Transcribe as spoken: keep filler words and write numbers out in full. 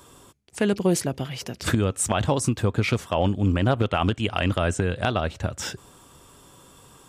Philipp Rösler berichtet. Für zweitausend türkische Frauen und Männer wird damit die Einreise erleichtert.